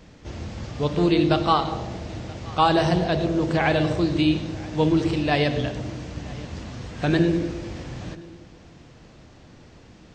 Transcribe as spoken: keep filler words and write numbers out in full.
وطول البقاء. قال هل أدلك على الخلد وملك لا يبلى؟ فمن